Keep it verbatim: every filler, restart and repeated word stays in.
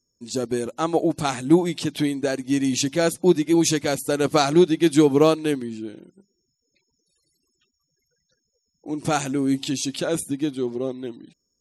جبر، اما او پهلویی که تو این درگیری شکست، او دیگه اون شکستن پهلو دیگه جبران نمیشه. اون پهلویی که شکست دیگه جبران نمیشه.